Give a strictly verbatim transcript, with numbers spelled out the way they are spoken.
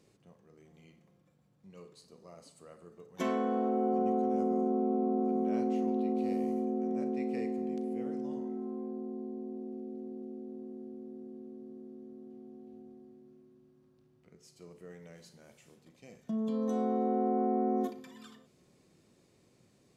don't really need notes that last forever, but when, when you can have a, a natural decay, and that decay can be very long. But it's still a very nice natural decay.